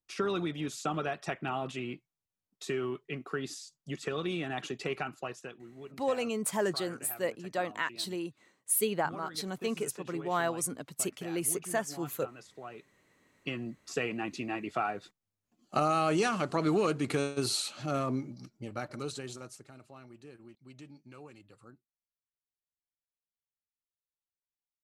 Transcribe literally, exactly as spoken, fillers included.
surely we've used some of that technology to increase utility and actually take on flights that we wouldn't balling have intelligence that you don't actually see that much. And I think it's probably why I wasn't a particularly successful for on this flight in, say, nineteen ninety-five. Uh, yeah, I probably would, because um, you know, back in those days, that's the kind of flying we did. We we didn't know any different.